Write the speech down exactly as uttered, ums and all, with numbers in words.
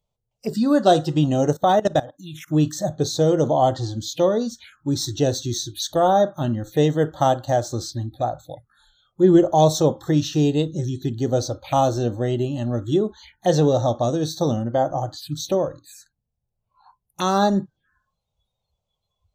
If you would like to be notified about each week's episode of Autism Stories, we suggest you subscribe on your favorite podcast listening platform. We would also appreciate it if you could give us a positive rating and review, as it will help others to learn about Autism Stories. On